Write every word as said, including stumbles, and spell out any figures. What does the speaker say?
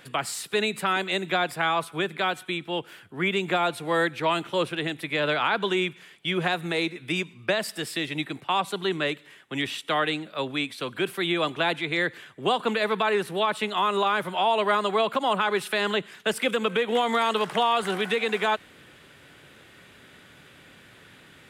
by spending time in God's house with God's people, reading God's word, drawing closer to him together. I believe you have made the best decision you can possibly make when you're starting a week. So good for you. I'm glad you're here. Welcome to everybody that's watching online from all around the world. Come on, High Ridge family. Let's give them a big warm round of applause as we dig into God.